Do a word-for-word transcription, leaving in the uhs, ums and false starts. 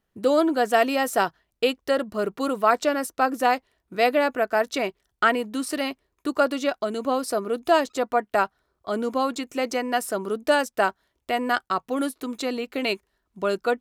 दोन गजाली आसा एक तर भरपूर वाचन आसपाक जाय वेगळ्या प्रकारचें आनी दुसरें तुका तुजे अनुभव समृध्द आसचे पडटा अनुभव जितले जेन्ना समृध्द आसता तेन्ना आपुणूच तुमचे लिखणेक बळकट